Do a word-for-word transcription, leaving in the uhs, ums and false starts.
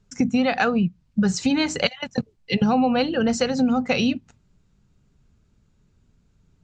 كتيرة قوي، بس في ناس قالت ان هو ممل وناس قالت ان هو كئيب.